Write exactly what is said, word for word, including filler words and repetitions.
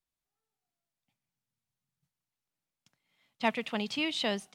Chapter twenty-two shows